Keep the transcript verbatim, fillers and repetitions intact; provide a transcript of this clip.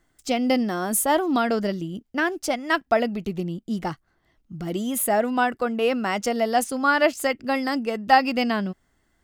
ಚೆಂಡನ್ನ serve ಮಾಡೋದ್ರಲ್ಲಿ ನಾನ್ ಚೆನ್ನಾಗ್ ಪಳಗ್‌ಬಿಟಿದೀನಿ ಈಗ. ಬರೀ ಸರ್ವ್ ಮಾಡ್ಕೊಂಡೇ ಮ್ಯಾಚಲ್ಲೆಲ್ಲ ಸುಮಾರಷ್ಟ್ ಸೆಟ್‌ಗಳ್ನ ಗೆದ್ದಾಗಿದೆ ನಾನು.